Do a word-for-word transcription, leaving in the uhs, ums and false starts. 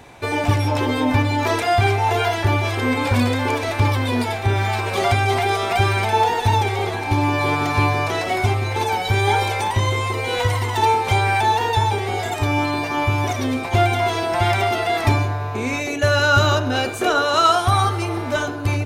إلى متى